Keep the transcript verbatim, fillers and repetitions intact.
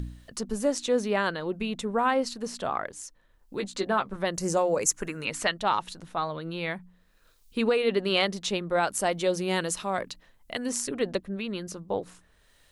To possess Josiana would be to rise to the stars, which did not prevent his always putting the ascent off to the following year. He waited in the antechamber outside Josiana's heart, and this suited the convenience of both.